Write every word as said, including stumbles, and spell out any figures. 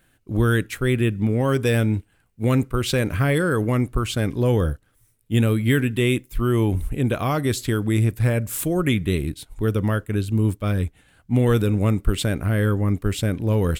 where it traded more than one percent higher or one percent lower. You know, year to date through into August here, we have had forty days where the market has moved by more than one percent higher, one percent lower.